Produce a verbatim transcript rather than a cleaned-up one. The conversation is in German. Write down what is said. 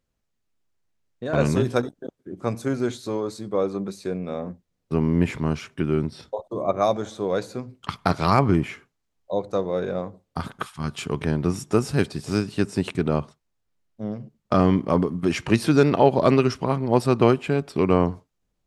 Ja, Oder ist so nicht? Italienisch, Französisch, so ist überall so ein bisschen, äh, So ein Mischmasch-Gedöns. auch so Arabisch, so, weißt du? Ach, Arabisch. Auch dabei, ja. Ach Quatsch, okay. Das ist, das ist heftig. Das hätte ich jetzt nicht gedacht. Mhm. Ähm, aber sprichst du denn auch andere Sprachen außer Deutsch jetzt? Oder?